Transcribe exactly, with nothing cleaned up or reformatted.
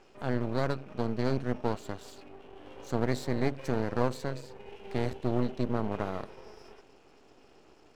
al lugar donde hoy reposas, sobre ese lecho de rosas que es tu última morada.